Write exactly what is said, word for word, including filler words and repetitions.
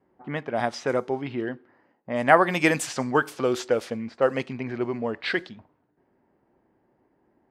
document that I have set up over here. And now we're going to get into some workflow stuff and start making things a little bit more tricky.